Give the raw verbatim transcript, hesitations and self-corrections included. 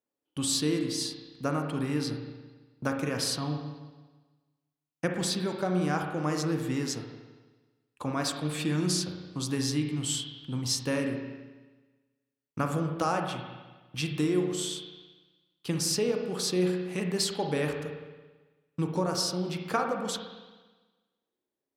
dos seres, da natureza, da criação, é possível caminhar com mais leveza, com mais confiança nos desígnios do mistério, na vontade de Deus, que anseia por ser redescoberta no coração de cada buscador.